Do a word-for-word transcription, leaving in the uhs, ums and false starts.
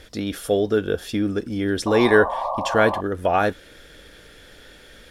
He folded a few years later. He tried to revive.